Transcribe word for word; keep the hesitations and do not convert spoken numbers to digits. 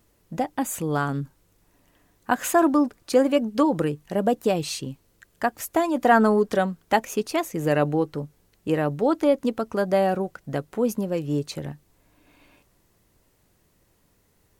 да Аслан. Ахсар был человек добрый, работящий. Как встанет рано утром, так сейчас и за работу. И работает, не покладая рук, до позднего вечера.